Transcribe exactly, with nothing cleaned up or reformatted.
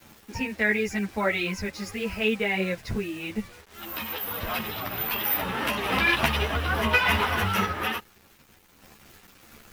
nineteen thirties and forties, which is the heyday of tweed.